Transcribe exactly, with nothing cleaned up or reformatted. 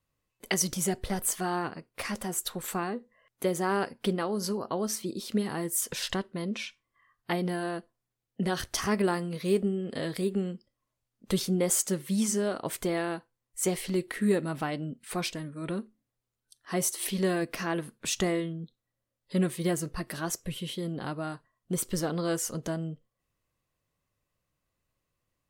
Also dieser Platz war katastrophal. Der sah genau so aus, wie ich mir als Stadtmensch eine nach tagelangen Reden, äh, Regen durchnässte Wiese, auf der sehr viele Kühe immer weiden, vorstellen würde. Heißt viele kahle Stellen, hin und wieder so ein paar Grasbüchelchen, aber nichts Besonderes und dann